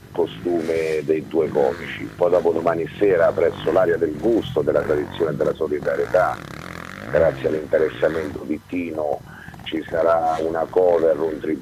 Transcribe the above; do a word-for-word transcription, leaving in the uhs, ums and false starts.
costume dei due comici. Poi dopo domani sera, presso l'Aria del Gusto della Tradizione e della Solidarietà, grazie all'interessamento di Tino, ci sarà una cover, un tributo